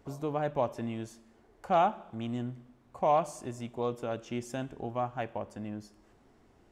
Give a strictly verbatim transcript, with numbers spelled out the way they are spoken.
closed over hypotenuse. Ka, meaning cos, is equal to adjacent over hypotenuse.